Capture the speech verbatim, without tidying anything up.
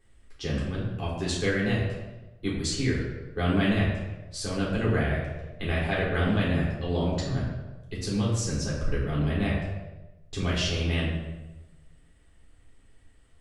Gentlemen, off this very neck. It was here, round my neck, sewn up in a rag, and I'd had it round my neck a long time. It's a month since I put it round my neck. To my shame and